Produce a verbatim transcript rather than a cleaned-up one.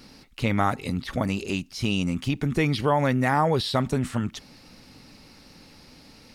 came out in twenty eighteen. And keeping things rolling now is something from